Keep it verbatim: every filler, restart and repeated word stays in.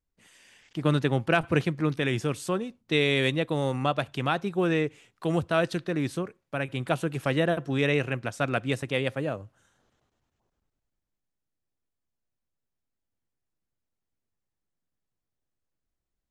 Que cuando te compras, por ejemplo, un televisor Sony, te venía con un mapa esquemático de cómo estaba hecho el televisor para que en caso de que fallara pudierais reemplazar la pieza que había fallado.